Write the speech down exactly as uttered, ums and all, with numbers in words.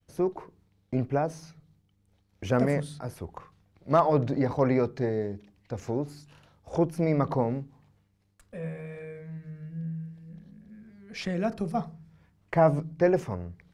עסוק, in place, jamais עסוק. מה עוד יכול להיות תפוס, חוץ ממקום? שאלה טובה. קו טלפון.